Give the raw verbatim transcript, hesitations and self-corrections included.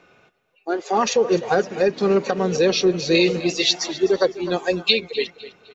Beim Fahrstuhl im Alpen-Elbtunnel kann man sehr schön sehen, wie sich zu jeder Kabine ein Gegengewicht bildet.